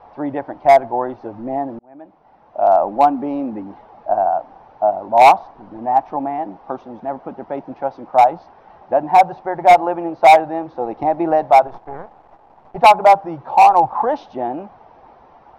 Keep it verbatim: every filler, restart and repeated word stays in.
three different categories of men and women. Uh, one being the uh, uh, lost, the natural man, the person who's never put their faith and trust in Christ, doesn't have the Spirit of God living inside of them, so they can't be led by the Spirit. He talked about the carnal Christian,